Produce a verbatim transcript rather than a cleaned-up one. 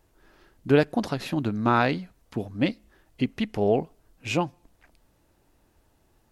de la contraction de my pour mes et people, gens.